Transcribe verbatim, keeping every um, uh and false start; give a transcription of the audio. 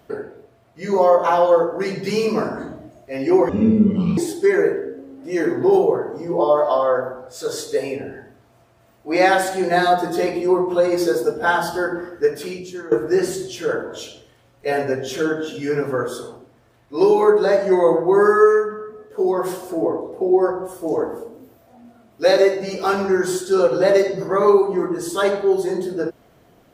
You are our Redeemer. And your Spirit, dear Lord, you are our sustainer. We ask you now to take your place as the pastor, the teacher of this church and the church universal. Lord, let your word pour forth, pour forth. Let it be understood. Let it grow your disciples into the